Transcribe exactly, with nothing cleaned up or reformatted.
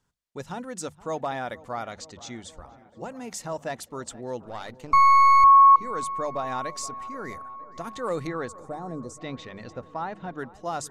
With hundreds of probiotic products to choose from, what makes health experts worldwide con- Ohhira's Probiotics superior? Doctor Ohhira's crowning distinction is the five hundred plus